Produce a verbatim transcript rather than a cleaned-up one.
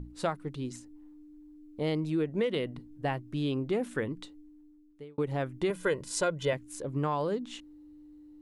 Socrates. And you admitted that being different, they would have different subjects of knowledge?